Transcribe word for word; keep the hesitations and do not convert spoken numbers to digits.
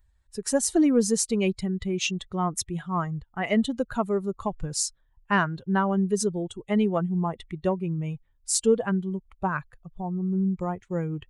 Successfully resisting a temptation to glance behind, I entered the cover of the coppice, and, now invisible to anyone who might be dogging me, stood and looked back upon the moon-bright road.